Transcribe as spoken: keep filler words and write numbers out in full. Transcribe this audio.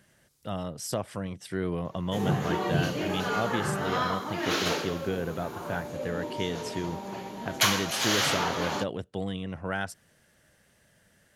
uh, suffering through a, a moment like that. I mean, obviously, I don't think they can feel good about the fact that there are kids who have committed suicide or have dealt with bullying and harassment